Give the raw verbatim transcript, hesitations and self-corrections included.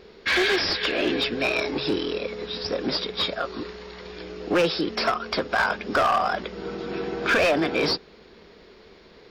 What a strange man he is, said Mister Shelton. Where he talked about God, praying at his